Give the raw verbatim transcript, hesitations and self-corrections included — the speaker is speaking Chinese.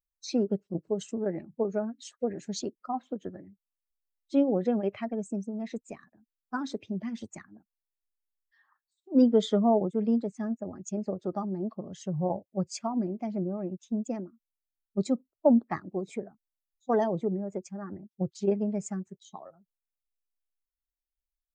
是一个读过书的人，或者说或者说是一个高素质的人。至于我认为他这个信息应该是假的，当时评判是假的。那个时候我就拎着箱子往前走，走到门口的时候，我敲门，但是没有人听见嘛，我就不敢过去了。后来我就没有再敲大门，我直接拎着箱子跑了。